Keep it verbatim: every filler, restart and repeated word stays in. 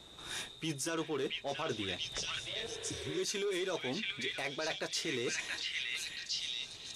পিৎজার উপরে অফার দিয়ে। হয়েছিল এইরকম যে একবার একটা ছেলে